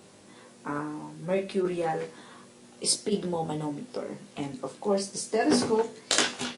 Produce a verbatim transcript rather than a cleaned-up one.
uh, mercurial sphygmomanometer. And of course, the stethoscope